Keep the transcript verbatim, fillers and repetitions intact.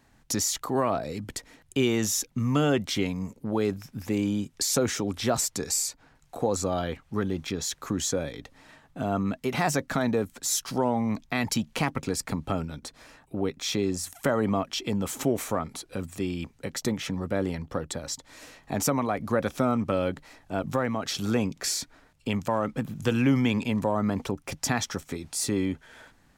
described is merging with the social justice quasi-religious crusade. Um, it has a kind of strong anti-capitalist component, which is very much in the forefront of the Extinction Rebellion protest. And someone like Greta Thunberg uh, very much links envir- the looming environmental catastrophe to